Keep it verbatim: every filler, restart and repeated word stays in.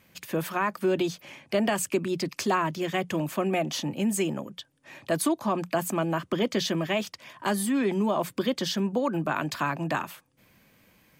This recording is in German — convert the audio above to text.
für fragwürdig, denn das gebietet klar die Rettung von Menschen in Seenot. Dazu kommt, dass man nach britischem Recht Asyl nur auf britischem Boden beantragen darf.